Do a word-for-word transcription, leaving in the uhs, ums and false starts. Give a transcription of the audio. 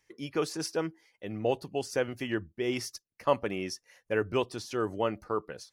ecosystem and multiple seven-figure based companies that are built to serve one purpose.